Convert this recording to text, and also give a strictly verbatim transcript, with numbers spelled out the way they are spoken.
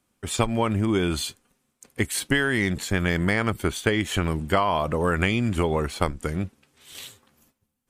someone who is experiencing a manifestation of God or an angel or something,